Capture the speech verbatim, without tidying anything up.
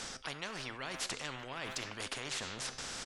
I know he writes to M. White in Vacations.